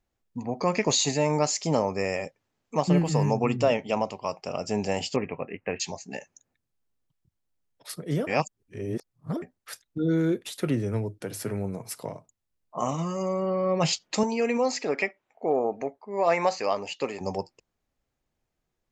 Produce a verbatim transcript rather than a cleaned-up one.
僕は結構自然が好きなので、まあそれこそうんうん登りたいうん。山とかあったら全然一人とかで行ったりしますね。そう、いや、え、やえー、ん普通一人で登ったりするもんなんですか？あー、まあ人によりますけど結構僕は合いますよ。あの一人で登って。